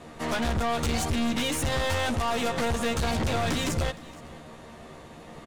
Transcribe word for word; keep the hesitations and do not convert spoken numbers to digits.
When I talk is the same, buy your present and your display.